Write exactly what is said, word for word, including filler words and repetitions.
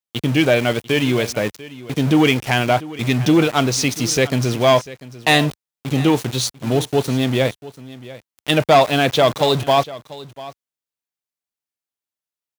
You can do that in over thirty U S states. You can do it in Canada. You can do it at under sixty seconds as well. And you can do it for just more sports in the N B A. N F L, N H L, college basketball.